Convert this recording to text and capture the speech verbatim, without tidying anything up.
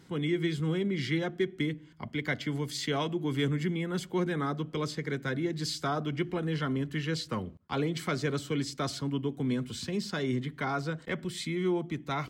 disponíveis no M G A P P, aplicativo oficial do Governo de Minas, coordenado pela Secretaria de Estado de Planejamento e Gestão. Além de fazer a solicitação do documento sem sair de casa, é possível optar